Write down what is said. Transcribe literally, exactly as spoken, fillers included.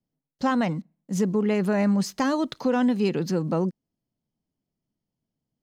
Пламен, заболеваемостта от коронавирус в България.